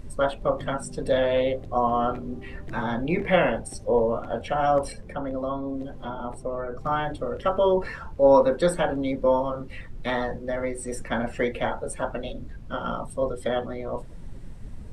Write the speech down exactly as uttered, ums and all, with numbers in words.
slash podcast today on uh, new parents or a child coming along uh, for a client or a couple, or they've just had a newborn and there is this kind of freak out that's happening uh, for the family or